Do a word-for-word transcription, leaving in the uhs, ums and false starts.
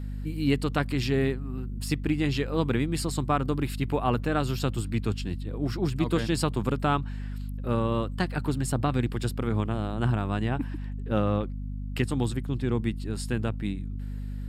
je to také, že si prídem, že dobre, vymyslel som pár dobrých vtipov, ale teraz už sa tu zbytočne, už, už zbytočne okay. sa tu vrtám. Uh, tak ako sme sa bavili počas prvého na, nahrávania, uh, keď som bol zvyknutý robiť stand-upy